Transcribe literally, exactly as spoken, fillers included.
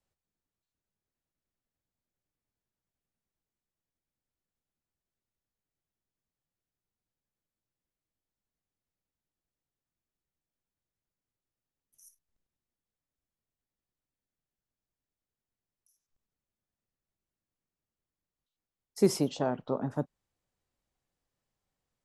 Sì, sì, certo. Infatti